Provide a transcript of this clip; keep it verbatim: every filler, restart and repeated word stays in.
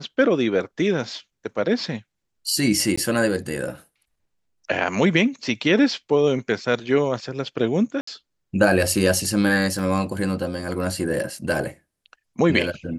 pero divertidas, ¿te parece? Sí, sí, suena divertida. Ah, muy bien, si quieres, puedo empezar yo a hacer las preguntas. Dale, así, así se me, se me van ocurriendo también algunas ideas. Dale, Muy bien, dale.